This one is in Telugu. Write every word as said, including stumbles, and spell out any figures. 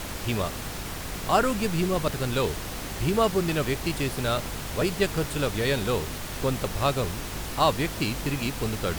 బీమా ఆరోగ్య బీమా పథకంలో బీమా పొందిన వ్యక్తి చేసిన వైద్య ఖర్చుల వ్యయంలో కొంత భాగం ఆ వ్యక్తి తిరిగి పొందుతాడు.